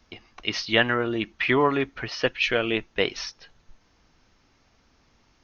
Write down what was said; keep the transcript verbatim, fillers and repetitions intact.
is generally purely perceptually based.